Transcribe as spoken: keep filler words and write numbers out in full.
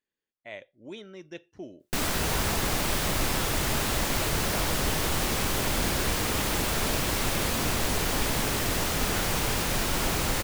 è Winnie the Pooh.